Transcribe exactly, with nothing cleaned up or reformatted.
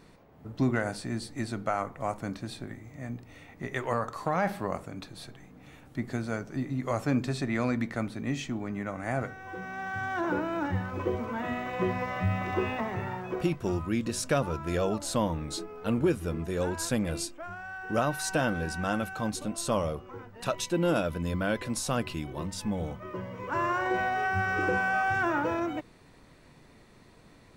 Bluegrass is, is about authenticity, and it, or a cry for authenticity, because uh, authenticity only becomes an issue when you don't have it. People rediscovered the old songs, and with them the old singers. Ralph Stanley's Man of Constant Sorrow touched a nerve in the American psyche once more.